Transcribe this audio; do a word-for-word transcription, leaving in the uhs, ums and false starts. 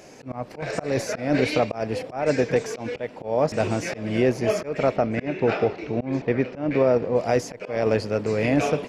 Fortalecendo os trabalhos para a detecção precoce da hanseníase e seu tratamento oportuno, evitando a, as sequelas da doença